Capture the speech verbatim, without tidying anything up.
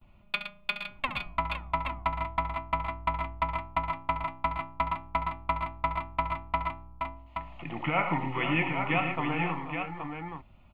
Et donc là, comme vous voyez, on garde quand même, on garde quand même